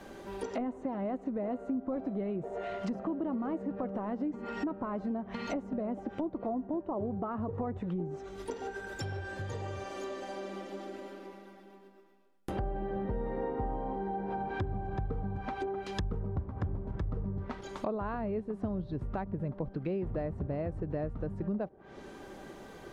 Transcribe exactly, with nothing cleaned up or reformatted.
Essa é a S B S em português. Descubra mais reportagens na página s b s ponto com ponto a u barra português. Olá, esses são os destaques em português da S B S desta segunda-feira.